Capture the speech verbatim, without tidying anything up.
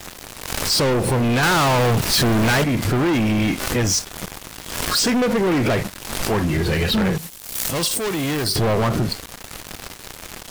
So from now to ninety-three is significantly like forty years, I guess, right? Those forty years. Do I want to?